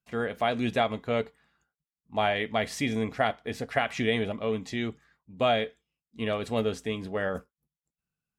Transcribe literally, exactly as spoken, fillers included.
If I lose Dalvin Cook, my my season in crap it's a crapshoot anyways. I'm oh and two, but you know it's one of those things where